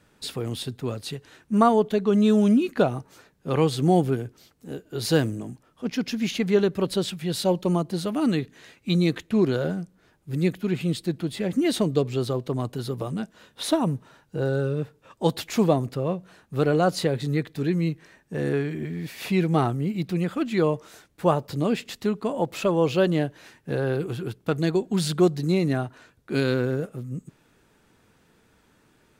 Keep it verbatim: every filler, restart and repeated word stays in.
swoją sytuację. Mało tego, nie unika rozmowy ze mną. Choć oczywiście wiele procesów jest zautomatyzowanych i niektóre w niektórych instytucjach nie są dobrze zautomatyzowane. Sam e, odczuwam to w relacjach z niektórymi e, firmami i tu nie chodzi o płatność, tylko o przełożenie e, pewnego uzgodnienia e,